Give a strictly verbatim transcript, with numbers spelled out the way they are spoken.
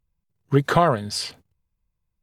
recurrence